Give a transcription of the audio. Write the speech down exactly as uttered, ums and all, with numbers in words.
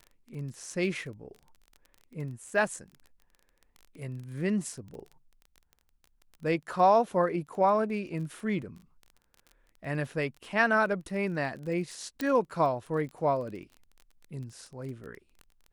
insatiable, incessant, invincible. They call for equality in freedom, and if they cannot obtain that, they still call for equality in slavery.